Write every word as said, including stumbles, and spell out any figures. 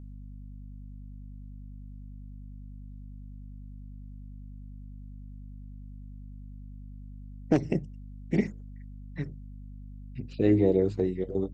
सही कह रहे हो, सही कह रहे हो।